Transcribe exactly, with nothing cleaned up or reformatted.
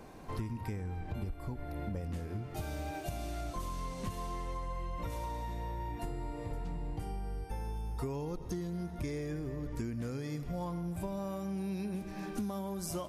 tiếng kêu điệp khúc bè nữ. Có tiếng kêu từ nơi hoang vắng, mau dõi